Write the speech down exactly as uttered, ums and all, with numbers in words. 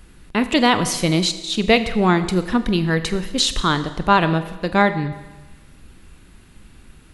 After that was finished, she begged Huarn to accompany her to a fish pond at the bottom of the garden.